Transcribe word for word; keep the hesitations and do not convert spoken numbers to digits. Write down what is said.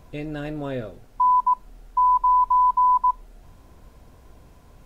N nine Y O.